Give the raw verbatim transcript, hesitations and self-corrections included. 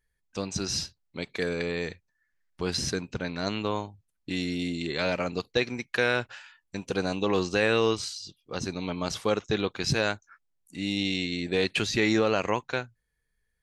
Entonces me quedé pues entrenando y agarrando técnica, entrenando los dedos, haciéndome más fuerte, lo que sea. Y de hecho sí he ido a La Roca